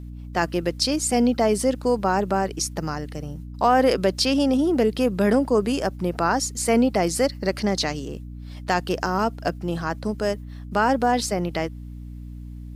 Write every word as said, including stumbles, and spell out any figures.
ताकि बच्चे सैनिटाइज़र को बार बार इस्तेमाल करें। और बच्चे ही नहीं बल्कि बड़ों को भी अपने पास सैनिटाइज़र रखना चाहिए ताकि आप अपने हाथों पर बार बार सैनिटाइज